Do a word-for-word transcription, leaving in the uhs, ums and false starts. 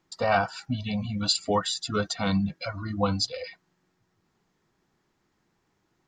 staff meeting he was forced to attend every Wednesday.